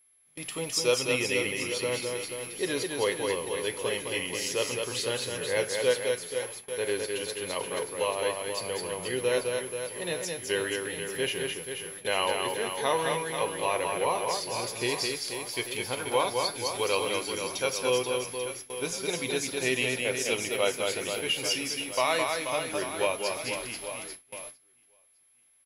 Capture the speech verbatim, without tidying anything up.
Between seventy and eighty percent, it is quite low. They claim eighty-seven percent in their ad spec. That is just an outright lie. It's nowhere near that, and it's very inefficient. Now, if you're powering a lot of watts, in this case, fifteen hundred watts is what I'll use as a test load. This is going to be dissipating at seventy-five percent efficiency, five hundred watts of heat.